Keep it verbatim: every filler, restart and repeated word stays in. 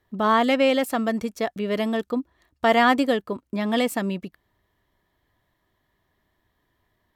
ബാലവേല സംബന്ധിച്ച വിവരങ്ങൾക്കും പരാതികൾക്കും ഞങ്ങളെ സമീപി